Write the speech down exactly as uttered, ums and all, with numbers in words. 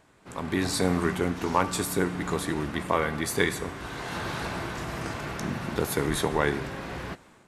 And Vincent returned to Manchester because he will be father in this day, so that's the reason why